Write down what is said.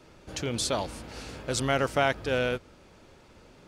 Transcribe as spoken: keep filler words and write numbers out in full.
to himself. As a matter of fact, uh,